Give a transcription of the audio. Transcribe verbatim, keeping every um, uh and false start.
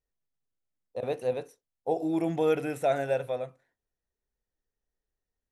Evet evet. O Uğur'un bağırdığı sahneler falan.